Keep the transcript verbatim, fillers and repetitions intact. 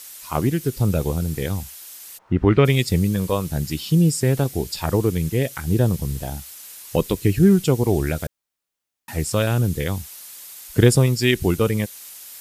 바위를 뜻한다고 하는데요. 이 볼더링이 재밌는 건 단지 힘이 세다고 잘 오르는 게 아니라는 겁니다. 어떻게 효율적으로 올라갈지 잘 써야 하는데요. 그래서인지 볼더링에